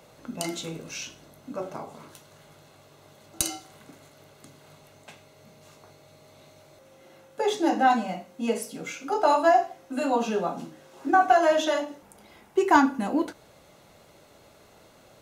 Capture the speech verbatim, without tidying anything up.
będzie już gotowa. Pyszne danie jest już gotowe. Wyłożyłam na talerze. Pikantne łódki